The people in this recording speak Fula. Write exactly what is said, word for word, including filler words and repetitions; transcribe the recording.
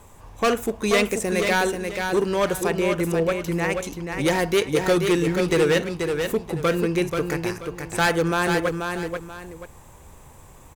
hol fukkiyanke Sénégal ɓurnoɗo fadede mo wattinaki yahde e kawgel windere wen fukku bandugel tokkata Sadio Mané